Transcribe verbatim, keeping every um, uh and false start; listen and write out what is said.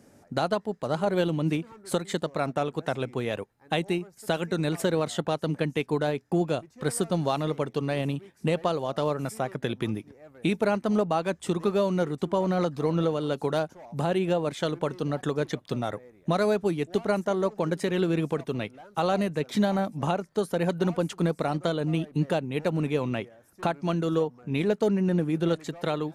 దాదాపు పదహారు వేల మంది సురక్షిత ప్రాంతాలకు తరలిపోయారు. అయితే సగటు నెలసరి వర్షపాతం కంటే కూడా ఎక్కువగా ప్రస్తుతం వానలు పడుతున్నాయని నేపాల్ వాతావరణ శాఖ తెలిపింది. ఈ ప్రాంతంలో బాగా చురుకుగా ఉన్న రుతుపవనాల ద్రోణుల వల్ల కూడా భారీగా వర్షాలు పడుతున్నట్లుగా చెప్తున్నారు. మరోవైపు ఎత్తు ప్రాంతాల్లో కొండ చర్యలు విరిగిపడుతున్నాయి. అలానే దక్షిణాన భారత్తో సరిహద్దును పంచుకునే ప్రాంతాలన్నీ ఇంకా నీట మునిగే ఉన్నాయి. కాఠ్మండూలో నీళ్లతో నిండిన వీధుల చిత్రాలు